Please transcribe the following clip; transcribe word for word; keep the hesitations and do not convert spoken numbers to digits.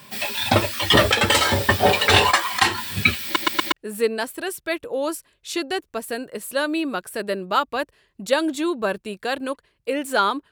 زِ نثرس پیٹھ اوس شدت پسند اسلٲمی مقصدن باپتھ جنگجوٗ بھرتی کرنُک الزام۔